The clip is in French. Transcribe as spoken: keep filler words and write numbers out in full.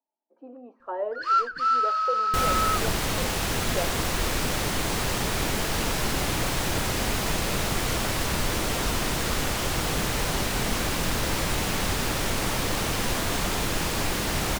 Tilly Israël, j'étudie l'astronomie à l'université de